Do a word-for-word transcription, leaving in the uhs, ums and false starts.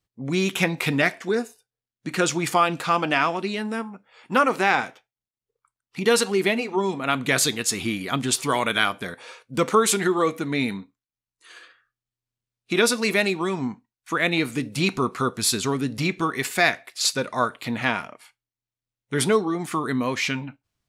we can connect with because we find commonality in them. None of that. He doesn't leave any room, and I'm guessing it's a he. I'm just throwing it out there. The person who wrote the meme, he doesn't leave any room for any of the deeper purposes or the deeper effects that art can have. There's no room for emotion.